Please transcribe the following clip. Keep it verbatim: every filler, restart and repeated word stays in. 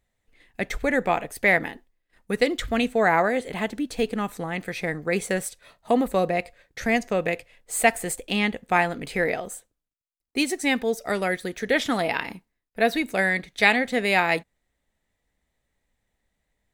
A Twitter bot experiment. Within twenty-four hours, it had to be taken offline for sharing racist, homophobic, transphobic, sexist, and violent materials. These examples are largely traditional A I, but as we've learned, generative A I